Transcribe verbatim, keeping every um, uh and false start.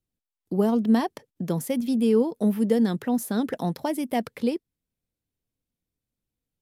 World Map, dans cette vidéo, on vous donne un plan simple en trois étapes clés